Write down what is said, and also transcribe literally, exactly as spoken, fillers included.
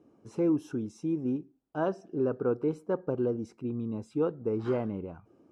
El seu suïcidi és la protesta per la discriminació de gènere.